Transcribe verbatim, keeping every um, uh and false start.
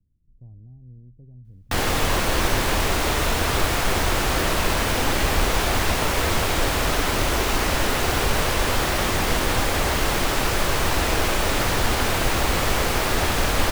ก่อนหน้านี้ก็ยังเห็น